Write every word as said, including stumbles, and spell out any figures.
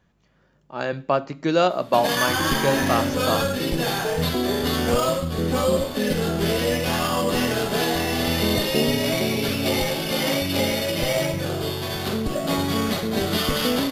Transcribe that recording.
I am particular about my Chicken Pasta.